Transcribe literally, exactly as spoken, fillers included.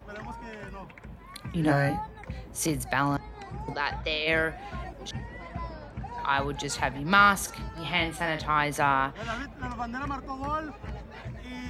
You know, Sid's balance, that there. I would just have your mask, your hand sanitizer.